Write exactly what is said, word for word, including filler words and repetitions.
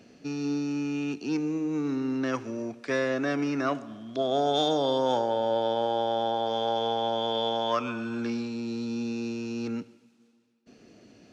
إنه كان من الضالين